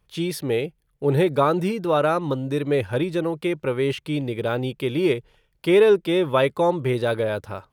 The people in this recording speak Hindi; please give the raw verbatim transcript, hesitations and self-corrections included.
पच्चीस में, उन्हें गांधी द्वारा मंदिर में हरिजनों के प्रवेश की निगरानी के लिए केरल के वैकोम भेजा गया था।